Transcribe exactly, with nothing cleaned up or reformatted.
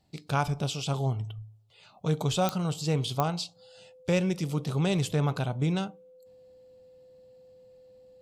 ή κάθετα στο σαγόνι του. Ο εικοσάχρονος James Vance παίρνει τη βουτυγμένη στο αίμα καραμπίνα